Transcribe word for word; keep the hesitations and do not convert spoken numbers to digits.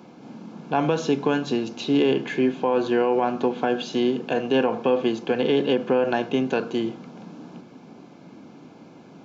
Number sequence is T eight three four zero one two five C and date of birth is twenty-eighth April nineteen thirty.